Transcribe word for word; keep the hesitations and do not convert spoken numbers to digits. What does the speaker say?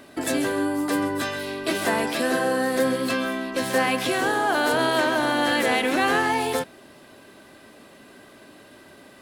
If I could, if I could.